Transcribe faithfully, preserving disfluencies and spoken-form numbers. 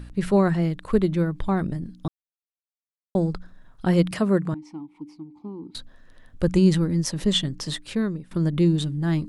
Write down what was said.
Before I had quitted your apartment, I had covered myself with some clothes, but these were insufficient to secure me from the dews of night.